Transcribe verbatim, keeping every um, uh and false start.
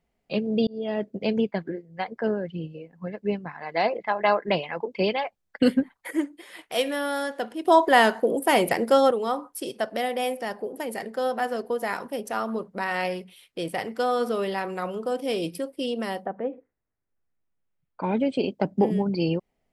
Em đi ờ, em đi tập giãn cơ rồi thì huấn luyện viên bảo là đấy, sau đau đẻ nó cũng thế đấy. Em ờ, tập hip hop là cũng phải giãn cơ đúng không? Chị tập belly dance là cũng phải giãn cơ. Bao giờ cô giáo cũng phải cho một bài để giãn cơ rồi làm nóng cơ thể trước khi mà tập ấy. Có chứ chị, tập bộ Ừ. môn gì